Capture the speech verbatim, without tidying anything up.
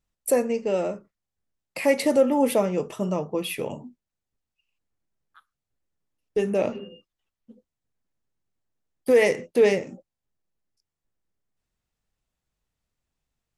在那个开车的路上有碰到过熊，真的。对对